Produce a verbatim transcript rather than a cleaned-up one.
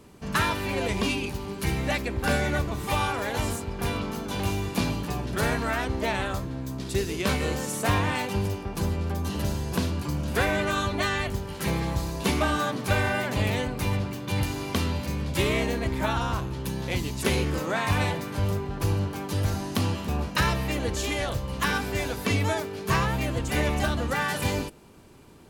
I feel a heat that can burn up a forest, burn right down to the other side. Burn all night, keep on burning. Get in a car and you take a ride. I feel a chill, I feel a fever, I feel a drift on the rising.